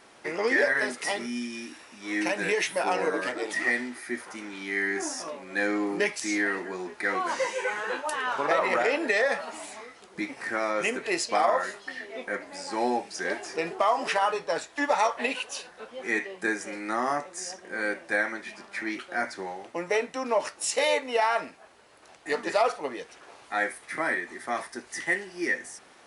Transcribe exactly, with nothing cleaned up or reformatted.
guarantee you that for ten, fifteen years, no deer will go there. Because the bark absorbs it. Den Baum schadet das überhaupt nicht. It does not uh, damage the tree at all. Und wenn du noch zehn Jahren, ich habe das ausprobiert. I've tried it. If after ten years